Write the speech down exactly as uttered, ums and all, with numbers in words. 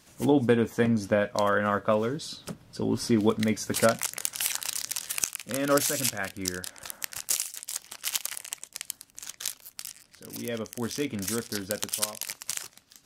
a little bit of things that are in our colors. So we'll see what makes the cut. And our second pack here. So we have a Forsaken Drifters at the top.